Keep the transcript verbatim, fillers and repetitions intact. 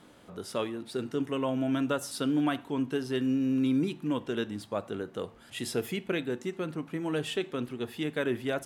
Sau se întâmplă la un moment dat să nu mai conteze nimic notele din spatele tău și să fii pregătit pentru primul eșec, pentru că fiecare viață